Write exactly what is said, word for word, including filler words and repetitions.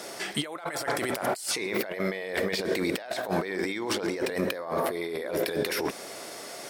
Hi haurà més activitats? Sí, farem més, més activitats. Com bé dius, el dia trenta vam fer el trenta surt.